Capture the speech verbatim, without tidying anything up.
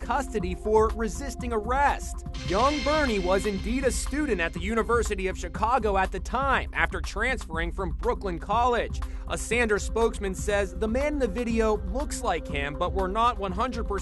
custody for resisting arrest. Young Bernie was indeed a student at the University of Chicago at the time, after transferring from Brooklyn College. A Sanders spokesman says the man in the video looks like him, but we're not one hundred percent